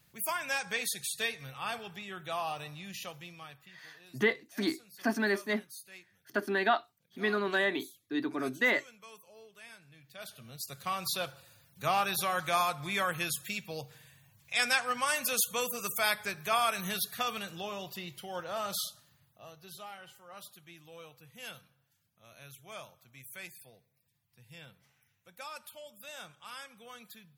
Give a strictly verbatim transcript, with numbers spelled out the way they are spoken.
We find that basic statement, I will be your God and you shall be my people. で、次、二つ目ですね。二つ目が、姫野の悩みというところで、the concept, God is our God, we are His people. And that reminds us both of the fact that God and His covenant loyalty toward us uh, desires for us to be loyal to Him uh, as well, to be faithful to Him. But God told them, I'm going to